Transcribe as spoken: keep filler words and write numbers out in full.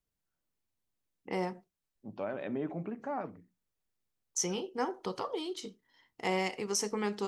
É. Então é, é meio complicado. Sim, não, totalmente. É, e você comentou